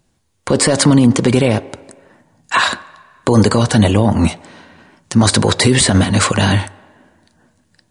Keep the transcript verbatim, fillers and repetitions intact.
På ett sätt som hon inte begrep. Ah, Bondegatan är lång. Det måste bo tusen människor där.